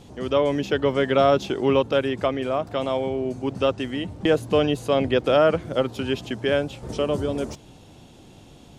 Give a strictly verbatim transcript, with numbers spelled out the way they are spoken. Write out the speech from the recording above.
I udało mi się go wygrać u loterii Kamila z kanału Budda T V. Jest to Nissan G T R R trzydzieści pięć, przerobiony.